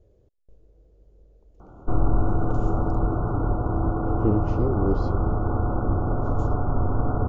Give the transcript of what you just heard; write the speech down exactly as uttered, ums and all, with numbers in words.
Включи восемь.